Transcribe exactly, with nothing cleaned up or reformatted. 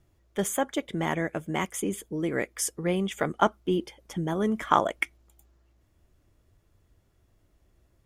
The subject matter of Maxey's lyrics range from upbeat to melancholic.